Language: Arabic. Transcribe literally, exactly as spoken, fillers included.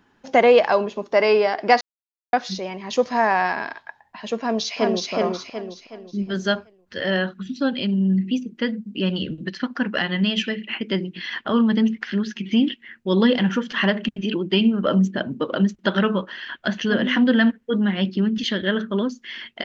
مفترية أو مش مفترية جاش معرفش يعني هشوفها هشوفها مش حلو مش حلو مش حلو مش حلو بالظبط. آه، خصوصا ان في ستات يعني بتفكر بأنانية شوية في الحتة دي. اول ما تمسك فلوس كتير، والله انا شفت حالات كتير قدامي، ببقى مست... ببقى مستغربة. اصل الحمد لله موجود معاكي وانتي شغالة خلاص.